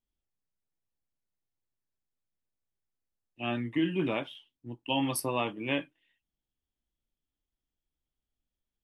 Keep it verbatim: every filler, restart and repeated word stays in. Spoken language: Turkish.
Yani güldüler. Mutlu olmasalar bile